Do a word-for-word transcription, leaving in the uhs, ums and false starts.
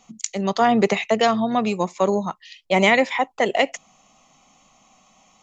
المطاعم بتحتاجها هم بيوفروها. يعني عارف حتى الأكل